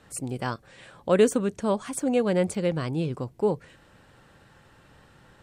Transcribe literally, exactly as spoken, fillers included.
어려서부터 화성에 관한 책을 많이 읽었고